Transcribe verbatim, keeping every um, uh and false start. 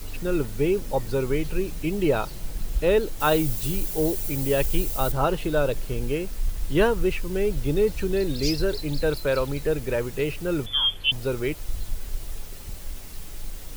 National wave observatory India L I ji O India की आधारशिला रखेंगे। यह विश्व में गिने चुने लेज़र इंटरफेरोमीटर ग्रेविटेशनल ऑब्जर्वेट